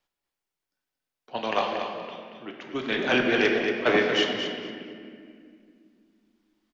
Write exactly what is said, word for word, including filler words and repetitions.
Pendant la rencontre, le Toulonnais Albert Hémon avait vu son but.